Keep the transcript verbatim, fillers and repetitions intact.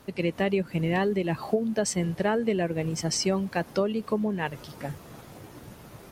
Secretario General de la Junta Central de la Organización Católico-Monárquica.